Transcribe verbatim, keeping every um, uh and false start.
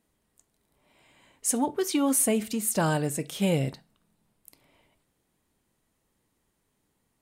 So what was your safety style as a kid?